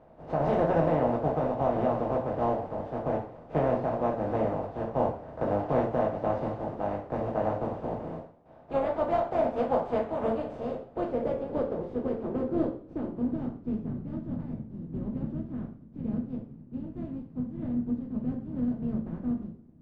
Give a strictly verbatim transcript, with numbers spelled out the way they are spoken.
详细的这个内容的部分的话，一样都会回到我们董事会确认相关的内容之后，可能会再比较清楚来跟大家做说明。有人投标，但结果却不如预期。为全在经过董事会讨论后，下午公告这项标售案已流标收场。据了解，原因在于投资人不是投标金额没有达到底。